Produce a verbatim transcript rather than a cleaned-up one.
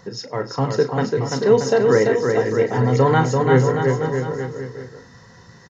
are consequently still separated by the Amazonas River.